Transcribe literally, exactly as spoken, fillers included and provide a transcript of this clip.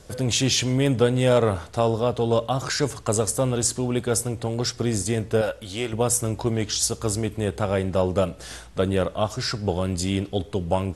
Шешіммен Данияр Талғатұлы Ақшев Қазақстан Республикасының тұңғыш президенті елбасының көмекшісі қызметіне тағайындалды. Данияр Ақышев бұған дейін ұлттық банк